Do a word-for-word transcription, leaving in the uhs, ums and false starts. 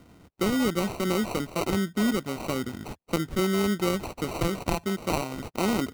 They're your destination for unbeatable savings, from premium gifts to show-stopping sales and